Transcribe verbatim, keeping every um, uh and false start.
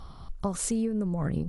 I'll see you in the morning.